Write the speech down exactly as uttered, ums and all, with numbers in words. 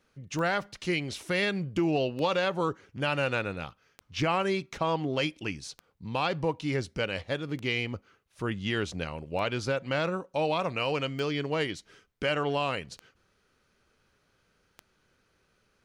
DraftKings, FanDuel, whatever. No, no, no, no, no. Johnny-come-latelys. MyBookie has been ahead of the game for years now. And why does that matter? Oh, I don't know, in a million ways. Better lines,